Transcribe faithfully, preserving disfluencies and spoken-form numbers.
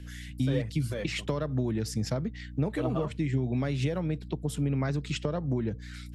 e certo, que certo. estoura bolha, assim, sabe? Não que eu uhum. não gosto de jogo, mas geralmente eu tô consumindo mais o que estoura bolha.